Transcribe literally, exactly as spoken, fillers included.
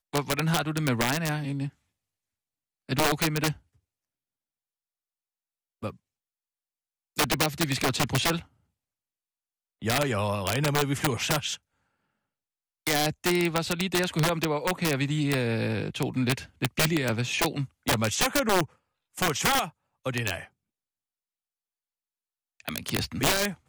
Hvordan har du det med Ryanair egentlig? Er du okay med det? Hvad? Det er bare fordi, vi skal jo til Bruxelles. Ja, jeg regner med, at vi flyver S A S. Ja, det var så lige det, jeg skulle høre, om det var okay, at vi lige øh, tog den lidt, lidt billigere version. Jamen, så kan du få et svar, og det er nej. Jamen, Kirsten. Ja.